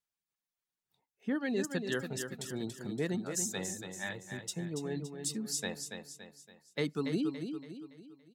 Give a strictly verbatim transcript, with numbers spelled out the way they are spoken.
Herein is the difference between committing a sin and continuing to sin. A believer